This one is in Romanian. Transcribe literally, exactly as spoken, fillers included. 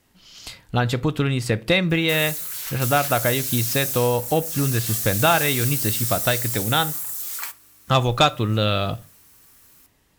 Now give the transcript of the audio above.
la începutul lunii septembrie. Așadar, Takayuki Seto, opt luni de suspendare, Ioniță și Patai câte un an. Avocatul